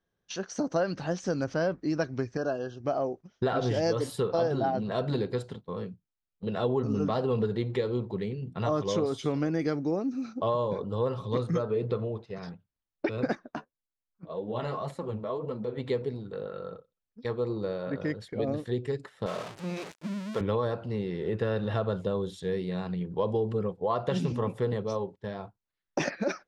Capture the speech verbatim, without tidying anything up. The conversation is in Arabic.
اكسترا تايم تحس ان فاهم ايدك بترعش بقى لا ومش مش قادر بس تطيق قبل، من القعده. قبل الاكسترا تايم، من اول، من بعد ما مدريد جاب الجولين انا اه تشو خلاص. تشوميني جاب جون. اه اللي هو انا خلاص بقى بقيت بموت يعني، فاهم. وانا اصلا من اول ما مبابي جاب ال جاب ال بكيك اسمه ايه اه. الفري كيك، ف فاللي هو يا ابني ايه ده الهبل ده وازاي يعني، وابو اوبر، وقعدت اشتم في رافينيا بقى وبتاع.